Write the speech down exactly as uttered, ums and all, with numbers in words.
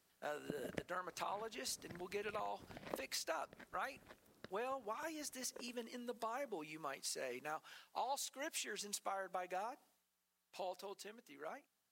uh, the, the dermatologist, and we'll get it all fixed up, right? Well, why is this even in the Bible, you might say? Now, all Scripture is inspired by God. Paul told Timothy, right?